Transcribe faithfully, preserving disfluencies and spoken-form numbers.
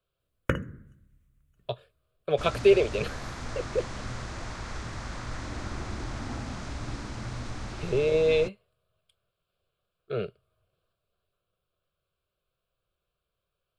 あ、もう確定でみたいな。へえ。うん。